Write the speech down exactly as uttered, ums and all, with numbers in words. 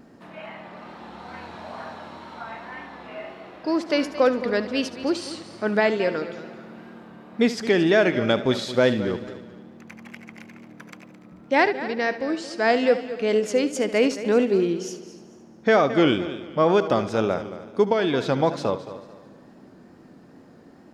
kuusteist kolmkümmend viis buss on väljunud. Mis kell järgmine buss väljub? Järgmine buss väljub kell seitseteist null viis. Hea küll, ma võtan selle. Kui palju see maksab?